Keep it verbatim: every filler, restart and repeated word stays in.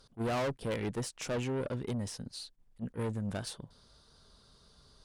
We all carry this treasure of innocence in earthen vessels.